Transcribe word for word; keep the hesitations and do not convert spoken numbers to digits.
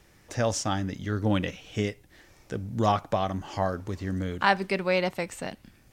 tell sign that you're going to hit the rock bottom hard with your mood? I have a good way to fix it.